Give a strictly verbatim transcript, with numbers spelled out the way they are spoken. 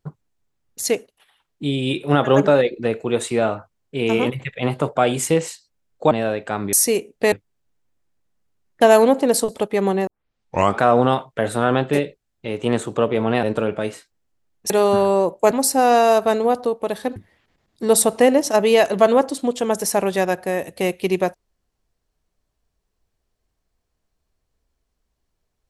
Sí, Y una es pregunta verdad. de, de curiosidad. Eh, en Ajá. este- en estos países, ¿cuál es la moneda de cambio? Sí, pero cada uno tiene su propia moneda. O cada uno Sí. personalmente eh, tiene su propia moneda dentro del país. Pero cuando vamos a Vanuatu, por ejemplo, los hoteles había, Vanuatu es mucho más desarrollada que, que Kiribati.